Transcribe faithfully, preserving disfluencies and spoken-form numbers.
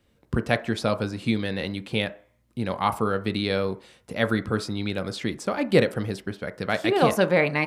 protect yourself as a human, and you can't, you know, offer a video to every person you meet on the street. So I get it from his perspective. I, I can't. Also very nice